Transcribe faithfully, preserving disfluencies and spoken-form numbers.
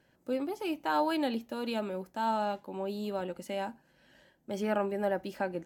Porque me parece que estaba buena la historia, me gustaba cómo iba, lo que sea. Me sigue rompiendo la pija que